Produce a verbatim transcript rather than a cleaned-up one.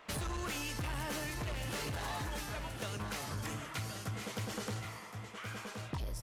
술이 닿을 때 너무 빼먹던